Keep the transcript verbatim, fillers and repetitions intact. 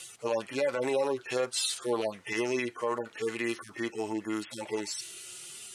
But like, do you have any other tips for like daily productivity for people who do something